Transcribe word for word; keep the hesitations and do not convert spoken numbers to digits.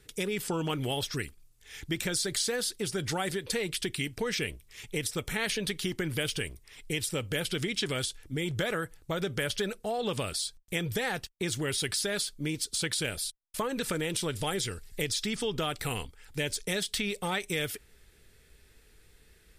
any firm on Wall Street. Because success is the drive it takes to keep pushing. It's the passion to keep investing. It's the best of each of us made better by the best in all of us. And that is where success meets success. Find a financial advisor at stifel dot com. That's S T I F